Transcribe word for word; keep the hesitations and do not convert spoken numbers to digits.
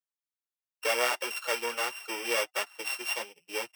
Jada euskaldunak zubiak eta fixixen biek